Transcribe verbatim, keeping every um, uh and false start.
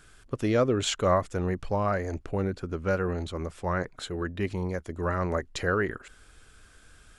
But the others scoffed in reply and pointed to the veterans on the flanks who were digging at the ground like terriers.